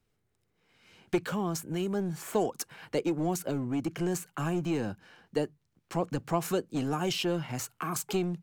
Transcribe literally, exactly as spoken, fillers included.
Because Naaman thought that it was a ridiculous idea that the prophet Elisha has asked him